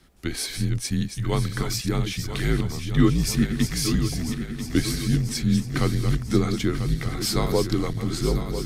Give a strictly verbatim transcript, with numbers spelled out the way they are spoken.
Pe Sfinții Ioan Casian și Germa, Dionisie Exil, pe Sfinții Calinic de la Cernica, Sava de la Buzău,